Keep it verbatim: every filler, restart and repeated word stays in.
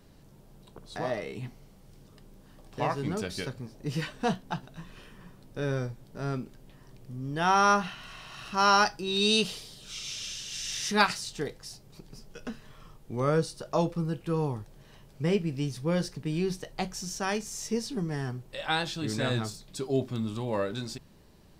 Swap. Hey. Parking no ticket. Yeah. uh, um. Naha-i-shastrix. Words to open the door. Maybe these words could be used to exercise Scissorman. It actually you said to open the door. It didn't say.